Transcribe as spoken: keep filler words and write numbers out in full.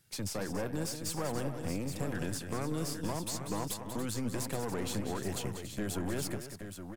Cite redness, swelling, pain, tenderness, firmness, lumps, bumps, bruising, discoloration, or itching. There's a risk of